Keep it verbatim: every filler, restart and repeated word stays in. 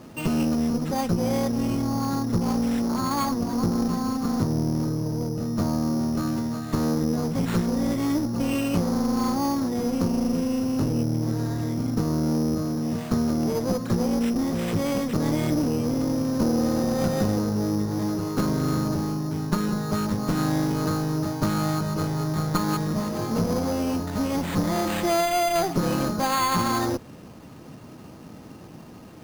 Seems like everyone's got someone. No, this wouldn't be a lonely time. There were Christmases when you Merry Christmas, everybody.